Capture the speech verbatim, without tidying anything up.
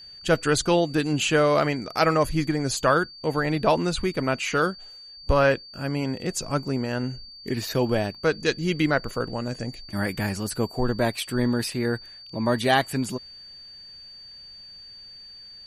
Jeff Driscoll didn't show. I mean, I don't know if he's getting the start over Andy Dalton this week. I'm not sure. But, I mean, it's ugly, man. It is so bad. But th- he'd be my preferred one, I think. All right, guys, let's go quarterback streamers here. Lamar Jackson's...